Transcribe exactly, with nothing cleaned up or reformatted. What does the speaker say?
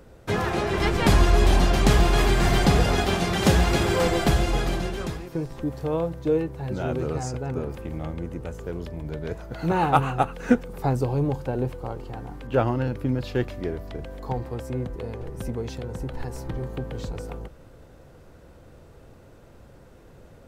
فیلم کوتاه جای تجربه کردن فیلم ها میدی بس سه روز مونده به نه نه فضاهای مختلف کار کردم. جهان فیلم شکل گرفته. کامپوزیت، زیبایی شناسی، تصویری خوب میشناسم.